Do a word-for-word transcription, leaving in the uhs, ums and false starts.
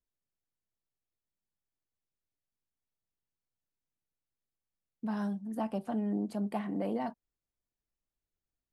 Vâng, ra cái phần trầm cảm đấy là